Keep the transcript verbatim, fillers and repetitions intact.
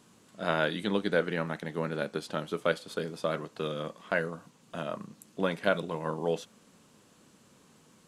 Uh, you can look at that video. I'm not going to go into that this time. Suffice to say, the side with the higher um, link had a lower roll.